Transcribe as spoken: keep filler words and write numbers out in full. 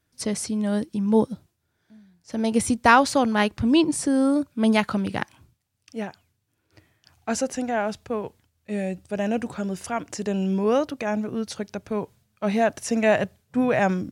til at sige noget imod. Mm. Så man kan sige, at dagsordenen var ikke på min side, men jeg kom i gang. Ja. Og så tænker jeg også på, øh, hvordan er du kommet frem til den måde, du gerne vil udtrykke dig på? Og her tænker jeg, at du er